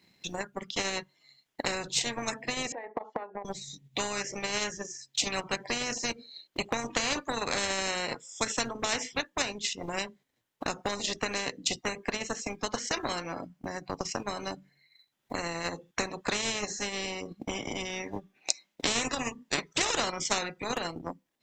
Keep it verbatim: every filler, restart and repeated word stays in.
né? Porque eu tive uma crise, aí passados uns dois meses tinha outra crise, e com o tempo é, foi sendo mais frequente, né? A ponto de ter, de ter crise assim toda semana, né? Toda semana é, tendo crise e, e indo, piorando, sabe? Piorando.